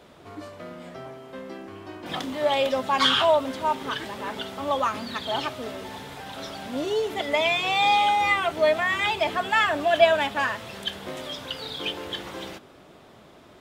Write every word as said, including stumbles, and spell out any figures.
เดือยโดฟามิงโก้มันชอบหักนะคะต้องระวังหักแล้วหักเลยนี่เสร็จแล้วสวยไหมเดี๋ยวทำหน้าเหมือนโมเดลหน่อยค่ะ